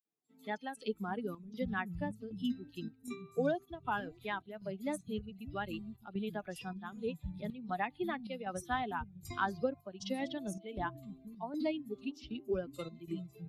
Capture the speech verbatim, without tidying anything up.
त्यातलाच एक मार्ग म्हणजे नाटकाचं ई बुकिंग. ओळख ना पाळख या आपल्या पहिल्याच निर्मितीद्वारे अभिनेता प्रशांत दामले यांनी मराठी नाट्य व्यवसायाला आजवर परिचयाच्या नसलेल्या ऑनलाईन बुकिंगची ओळख करून दिली.